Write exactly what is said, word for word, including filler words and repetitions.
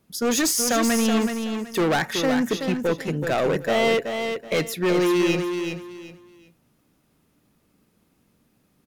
So there's just so, so, many, so many directions, directions that people, that people can go with it. it. It's really... It's really